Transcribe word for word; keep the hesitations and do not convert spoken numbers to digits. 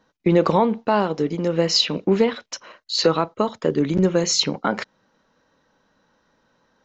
Une grande part de l'innovation ouverte se rapporte à de l'innovation incrémentale.